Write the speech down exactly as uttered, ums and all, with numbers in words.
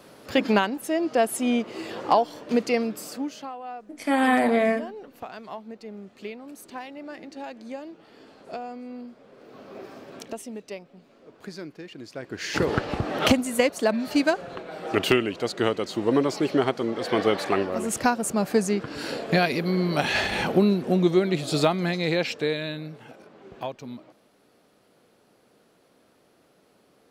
prägnant sind, dass sie auch mit dem Zuschauer interagieren, vor allem auch mit dem Plenumsteilnehmer interagieren, ähm, dass sie mitdenken. Kennen Sie selbst Lampenfieber? Natürlich, das gehört dazu. Wenn man das nicht mehr hat, dann ist man selbst langweilig. Was ist Charisma für Sie? Ja, eben un ungewöhnliche Zusammenhänge herstellen, Autom